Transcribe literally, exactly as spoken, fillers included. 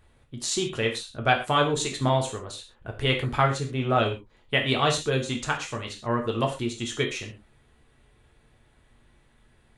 Its sea cliffs, about five or six miles from us, appear comparatively low, yet the icebergs detached from it are of the loftiest description.